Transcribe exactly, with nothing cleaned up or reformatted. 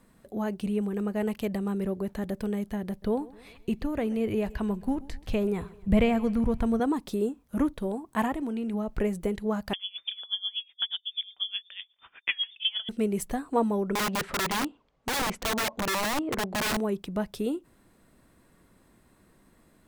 wa ngiri ĩmwe na magana kenda ma mĩrongo ĩtandatũ na ĩtandatũ itũũra-inĩ rĩa Kamagut, Kenya. Mbere ya gũthurwo ta mũthamaki, Ruto ararĩ mũnini wa president wa Minister wa maũndũ megiĩ bũrũri, Minister wa ũrĩmi rungu rwa Mwai Kibaki,